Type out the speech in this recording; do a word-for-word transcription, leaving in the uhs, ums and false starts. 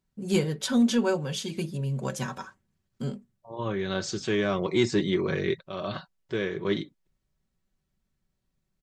也称之为我们是一个移民国家吧。嗯。哦，原来是这样，我一直以为，呃，对，我以